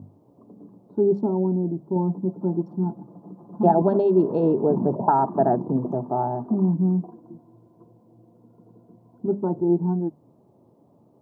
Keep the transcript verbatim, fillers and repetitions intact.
So you saw one eighty-four, looks like it's not. Yeah, one eighty-eight was the top that I've seen so far. Mm-hmm. Looks like eight hundred.